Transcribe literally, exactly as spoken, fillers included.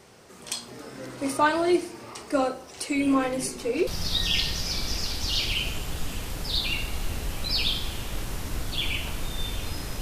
We finally got two minus two.